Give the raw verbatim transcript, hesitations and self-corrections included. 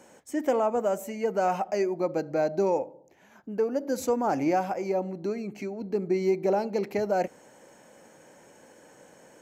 si tallaabadaasi iyada ay uga badbaado. Dowladda Soomaaliya ayaa muddooyinkii u dambeeyay galaangalkeeda